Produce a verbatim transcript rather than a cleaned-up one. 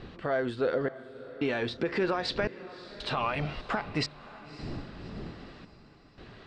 pros that are in videos because I spend time practicing.